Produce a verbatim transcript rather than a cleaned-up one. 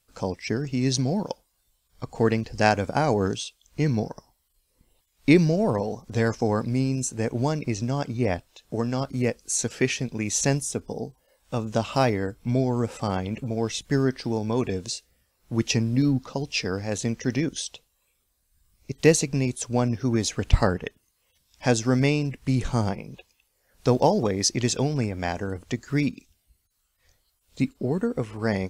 culture, he is moral. According to that of ours, immoral. Immoral, therefore, means that one is not yet, or not yet sufficiently sensible of the higher, more refined, more spiritual motives which a new culture has introduced. It designates one who is retarded, has remained behind, though always it is only a matter of degree. The order of rank